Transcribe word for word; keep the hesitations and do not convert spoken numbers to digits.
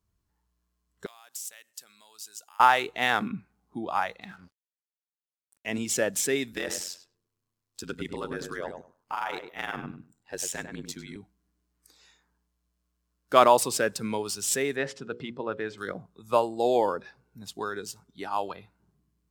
God said to Moses, I am who I am. And he said, say this to the people of Israel, I am has sent me to you. God also said to Moses, say this to the people of Israel, the Lord, and this word is Yahweh,